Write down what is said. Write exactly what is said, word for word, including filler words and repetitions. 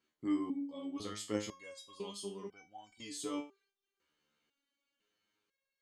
who uh, was our special guest, was also a little bit wonky. So